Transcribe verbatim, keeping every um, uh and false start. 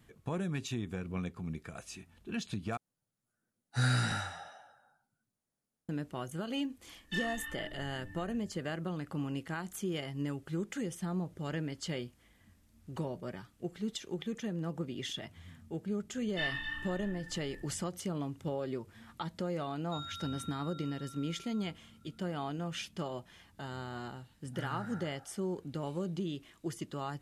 poremećaj verbalne komunikacije. To je nešto ja... me pozvali, jeste, e, poremećaj verbalne komunikacije ne uključuje samo poremećaj govora, Uključ, uključuje mnogo više. Uključuje poremećaj u socijalnom polju, a to je ono što nas navodi na razmišljanje i to je ono što a, zdravu decu dovodi u situaciju